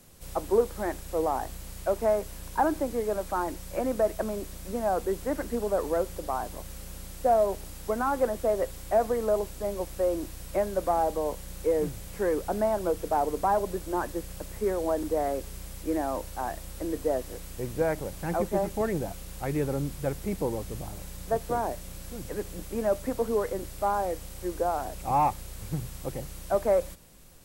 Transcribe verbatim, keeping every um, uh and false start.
a blueprint for life, okay? I don't think you're going to find anybody, I mean, you know, there's different people that wrote the Bible. So we're not going to say that every little single thing in the Bible is true. A man wrote the Bible. The Bible does not just appear one day, you know, uh, in the desert. Exactly. Thank okay? you for supporting that idea that a, that a people wrote the Bible. That's, That's right. Good. You know, people who are inspired through God. Ah, okay. Okay.